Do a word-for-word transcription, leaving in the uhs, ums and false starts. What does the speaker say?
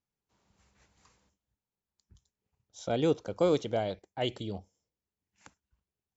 салют какой у тебя ай кью